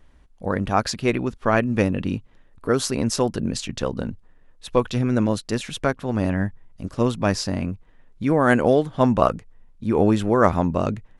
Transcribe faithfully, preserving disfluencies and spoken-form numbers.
or intoxicated with pride and vanity, grossly insulted Mister Tilden, spoke to him in the most disrespectful manner, and closed by saying, "You are an old humbug. You always were a humbug,